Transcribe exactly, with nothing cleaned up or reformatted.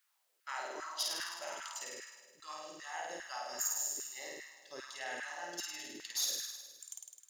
الان چند وقته گاهی درد قفسه سینه تا گردنم تیر میکشه.